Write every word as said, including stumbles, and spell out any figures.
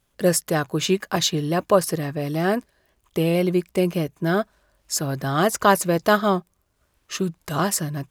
रस्त्याकुशीक आशिल्ल्या पसऱ्यावेल्यान तेल विकतें घेतना सदांच कांचवेतां हांव. शुद्ध आसना तें.